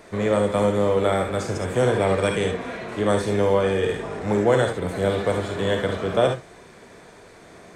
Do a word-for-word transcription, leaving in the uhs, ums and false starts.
Me iba notando la, las sensaciones, la verdad que iban siendo eh, muy buenas, pero al final el plazo se tenía que respetar.